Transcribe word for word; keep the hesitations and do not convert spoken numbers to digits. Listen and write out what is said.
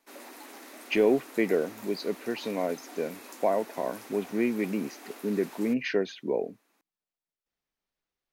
Joe Fiddler with a personalized file car was re-released in the Green Shirts role.